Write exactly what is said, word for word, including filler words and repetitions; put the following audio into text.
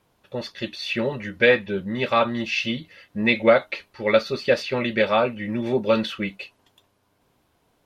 Circonscription du baie de Miramichi-Neguac pour l'Association libérale du Nouveau-Brunswick.